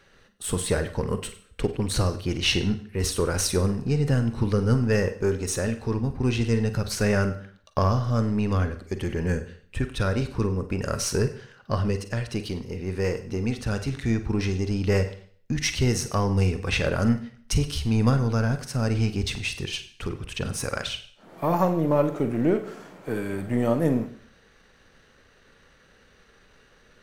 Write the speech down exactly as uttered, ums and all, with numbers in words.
Sosyal konut, toplumsal gelişim, restorasyon, yeniden kullanım ve bölgesel koruma projelerini kapsayan Ağahan Mimarlık Ödülünü Türk Tarih Kurumu binası, Ahmet Ertekin Evi ve Demir Tatil Köyü projeleriyle üç kez almayı başaran tek mimar olarak tarihe geçmiştir Turgut Cansever. Ağahan Mimarlık Ödülü dünyanın en